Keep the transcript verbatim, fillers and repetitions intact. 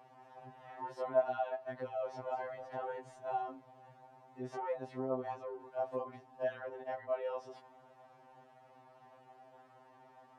sort of uh, echo some of Irene's comments. Um, this way, this room has a, a focus better than everybody else's.